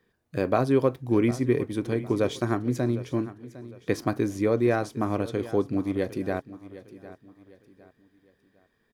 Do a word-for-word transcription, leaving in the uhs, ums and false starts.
بعضی اوقات گریزی به اپیزودهای گذشته هم میزنیم چون قسمت زیادی از مهارت‌های خود مدیریتی در